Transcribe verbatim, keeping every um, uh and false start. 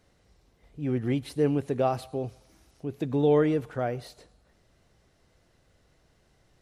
You would reach them with the gospel, with the glory of Christ.